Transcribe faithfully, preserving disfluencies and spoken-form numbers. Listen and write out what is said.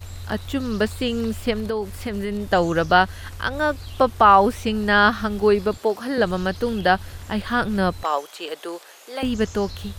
ꯑꯆꯨꯝꯕꯁꯤꯡ ꯁꯦꯝꯗꯣꯛ ꯁꯦꯝꯖꯤꯟ ꯇꯧꯔꯕ ꯑꯉꯛꯄ ꯄꯥꯎꯁꯤꯡꯅ ꯍꯪꯒꯣꯏꯕ ꯄꯣꯛꯍꯜꯂꯕ ꯃꯇꯨꯡꯗ ꯑꯩꯍꯥꯛꯅ ꯄꯥꯎ ꯆꯦ ꯑꯗꯨ ꯂꯩꯕ ꯇꯣꯛꯈꯤ ꯫